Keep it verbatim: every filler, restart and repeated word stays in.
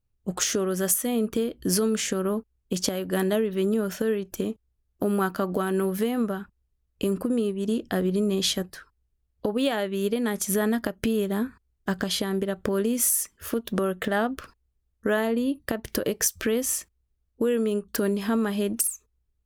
okushoroza sente z'omushoro ekya Uganda Revenue Authority omu mwaka gwa November enkumi ibiri abiri n'eshatu. Obu yabiire nakizaana akapiira akashambira Police Football Club, Rally, Capital Express, Wilmington Hammerheads